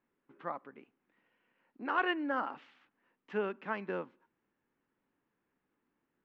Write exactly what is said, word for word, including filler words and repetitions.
property. Not enough to kind of